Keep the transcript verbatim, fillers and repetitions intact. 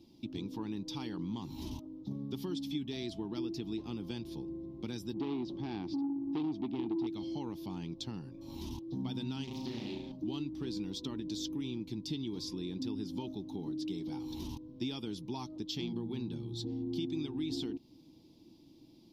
sleeping for an entire month. The first few days were relatively uneventful, but as the days passed, things began to take a horrifying turn. By the ninth day, one prisoner started to scream continuously until his vocal cords gave out. The others blocked the chamber windows, keeping the research